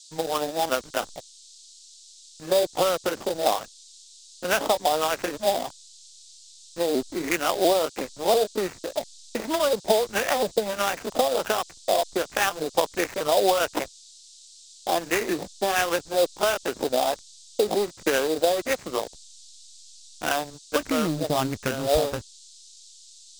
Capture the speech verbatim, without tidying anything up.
more than one of them. More purpose in life. And that's what my life is now. Is, you know, working. Work is, it's more important than anything in life. You can't look after your family properly if you're not working. And it is now with no purpose in life. It is very, very difficult. And what do you mean by no purpose?